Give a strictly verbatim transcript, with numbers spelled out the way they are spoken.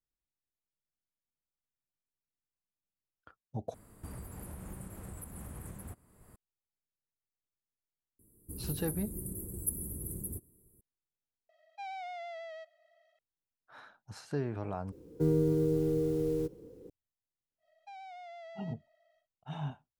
어, 고- 수제비? 아, 수제비 별로 안.